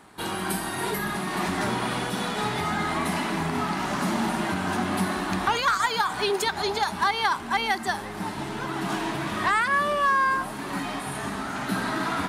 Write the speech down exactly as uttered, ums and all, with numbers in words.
Ayo, ayo, injak, injak, ayo, ayo, cak.